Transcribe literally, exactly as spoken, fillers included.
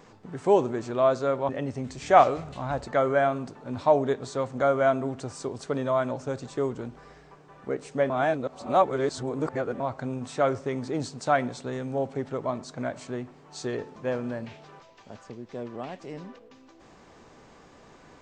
Before the visualiser, anything to show, I had to go around and hold it myself and go around all to sort of twenty-nine or thirty children, which meant my hand up and up with it, so looking at it, I can show things instantaneously and more people at once can actually see it there and then. Right, so we go right in.